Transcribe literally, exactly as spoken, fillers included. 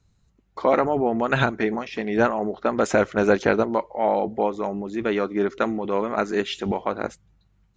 کار ما به عنوان همپیمان شنیدن، آموختن و صرف نظر کردن با بازآموزی و یاد گرفتن مداوم از اشتباهات است.